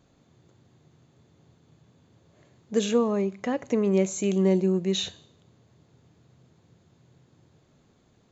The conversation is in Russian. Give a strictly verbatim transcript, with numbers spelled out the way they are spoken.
джой как ты меня сильно любишь